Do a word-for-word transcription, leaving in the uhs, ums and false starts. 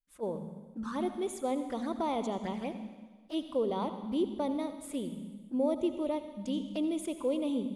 Four, Bharat में स्वर्ण कहाँ पाया जाता है? ए कोलार, बी पन्ना, सी मोतीपुरा, डी इनमें से कोई नहीं।